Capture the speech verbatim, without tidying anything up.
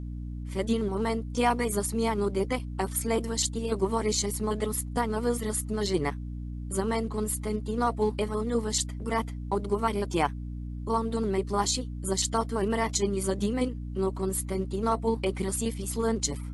В един момент тя бе засмяно дете, а в следващия говореше с мъдростта на възрастна жена. За мен Константинопол е вълнуващ град, отговаря тя. Лондон ме плаши, защото е мрачен и задимен, но Константинопол е красив и слънчев.